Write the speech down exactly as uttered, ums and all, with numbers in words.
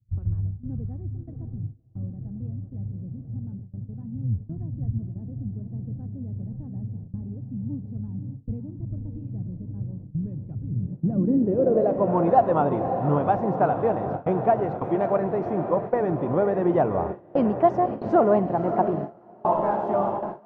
Formado. Novedades en Percapín. Ahora también platos de ducha, mamparas de baño y todas las novedades en puertas de paso y acorazadas, armarios y mucho más. Pregunta por facilidades de pago. Mercapín, Laurel de Oro de la Comunidad de Madrid. Nuevas instalaciones en calle Escofina cuarenta y cinco, P veintinueve de Villalba. En mi casa solo entra Mercapín.